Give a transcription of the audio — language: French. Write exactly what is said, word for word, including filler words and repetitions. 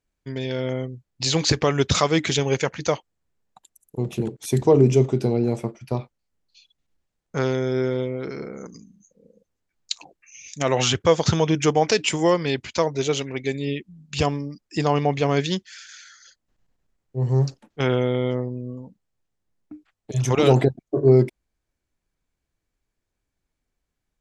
Mais euh, disons que c'est pas le travail que j'aimerais faire plus tard. Ok. C'est quoi le job que tu aimerais bien faire plus tard? Euh, Alors, j'ai pas forcément de job en tête, tu vois, mais plus tard, déjà, j'aimerais gagner bien, énormément bien ma vie. Mhm. Euh, Et du coup, Voilà. dans quel, euh,